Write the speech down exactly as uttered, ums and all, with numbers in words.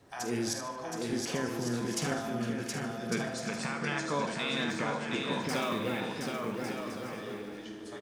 is is care for the tabernacle, the, the, the tabernacle and God people. So, so, so